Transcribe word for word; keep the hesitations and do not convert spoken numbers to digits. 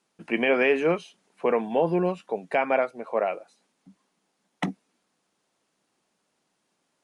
El primero de ellos fueron módulos con cámaras mejoradas.